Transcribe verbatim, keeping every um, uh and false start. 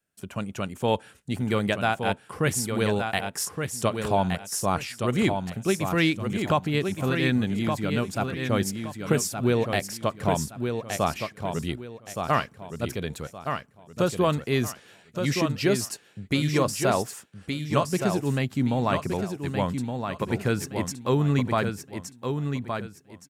for twenty twenty-four. You can go and get that at chris will x dot com slash review. It's completely free. You can just copy it, fill it in, and use your notes app of choice. chris will x dot com slash review. All right, let's get into it. All right, first one is you should just be yourself, not because it will make you more likable, it won't, but because it's only by it's only by it's